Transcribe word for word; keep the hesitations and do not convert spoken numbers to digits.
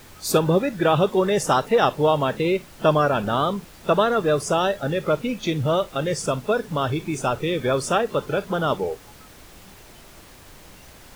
સંભવિત ગ્રાહકોને સાથે આપવા માટે તમારા નામ, તમારા વ્યવસાય અને પ્રતીક ચિહ્ન અને સંપર્ક માહિતી સાથે વ્યવસાય પત્રક બનાવો.